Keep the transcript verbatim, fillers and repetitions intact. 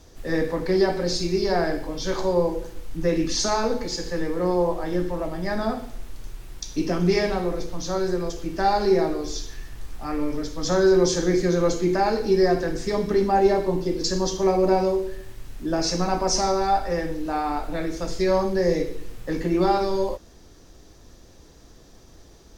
eh, porque ella presidía el Consejo del IPSAL, que se celebró ayer por la mañana, y también a los responsables del hospital y a los, a los responsables de los servicios del hospital y de atención primaria, con quienes hemos colaborado la semana pasada en la realización del cribado